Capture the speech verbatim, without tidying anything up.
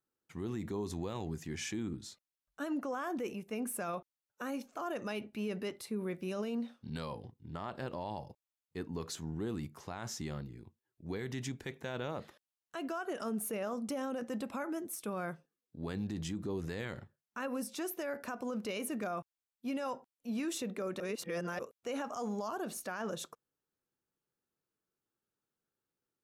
It really goes well with your shoes. I'm glad that you think so. I thought it might be a bit too revealing. No, not at all. It looks really classy on you. Where did you pick that up? I got it on sale down at the department store. When did you go there? I was just there a couple of days ago. You know, you should go to it. They have a lot of stylish clothes.